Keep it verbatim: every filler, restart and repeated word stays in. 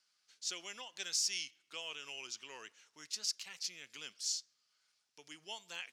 So we're not going to see God in all his glory. We're just catching a glimpse. But we want that